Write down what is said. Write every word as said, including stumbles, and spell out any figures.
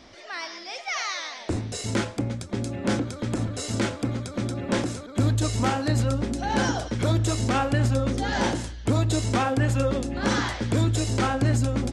My lizard. Who took my lizard? Who? Who took my lizard? Who took my lizard? Who took my lizard?